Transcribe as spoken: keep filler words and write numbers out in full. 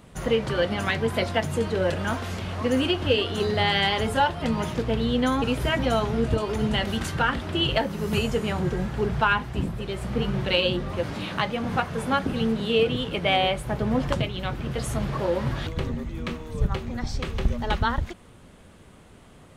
Tre giorni ormai, questo è il terzo giorno. Devo dire che il resort è molto carino. Ieri sera abbiamo avuto un beach party e oggi pomeriggio abbiamo avuto un pool party stile spring break. Abbiamo fatto snorkeling ieri ed è stato molto carino a Peterson Cove. Siamo appena scesi dalla barca.